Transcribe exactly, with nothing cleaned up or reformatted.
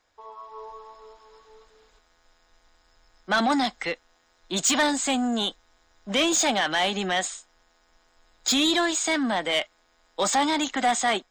まもなく一番線に電車が参ります。黄色い線までお下がりください。